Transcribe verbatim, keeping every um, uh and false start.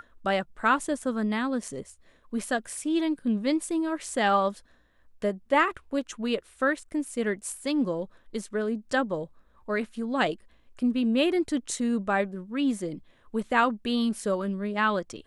by a process of analysis, we succeed in convincing ourselves that that which we at first considered single is really double, or if you like, can be made into two by the reason without being so in reality.